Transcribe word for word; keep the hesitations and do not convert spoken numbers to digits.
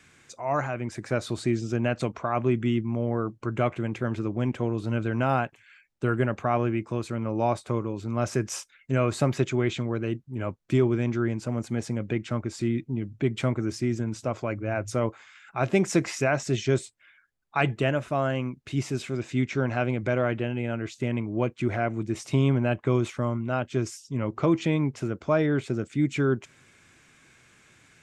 are having successful seasons, the Nets will probably be more productive in terms of the win totals. And if they're not, they're going to probably be closer in the loss totals, unless it's, you know, some situation where they, you know, deal with injury and someone's missing a big chunk of se- you know, big chunk of the season, stuff like that. So I think success is just identifying pieces for the future and having a better identity and understanding what you have with this team. And that goes from not just, you know, coaching to the players, to the future,